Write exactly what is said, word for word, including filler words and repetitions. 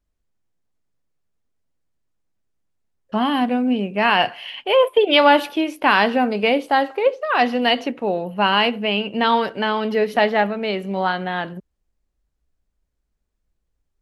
Claro, amiga. Ah, é assim, eu acho que estágio, amiga, é estágio porque é estágio, né? Tipo, vai, vem. Na, on- na onde eu estagiava mesmo, lá na.